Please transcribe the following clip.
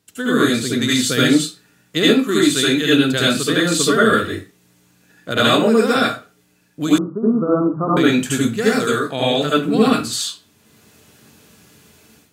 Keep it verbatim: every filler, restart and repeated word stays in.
experiencing these things increasing in intensity and severity. And not only that, we see them coming together all at once.